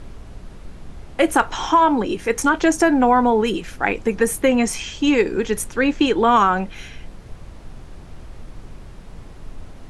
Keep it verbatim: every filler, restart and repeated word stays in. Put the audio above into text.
It's a palm leaf. It's not just a normal leaf, right? Like, this thing is huge. It's three feet long.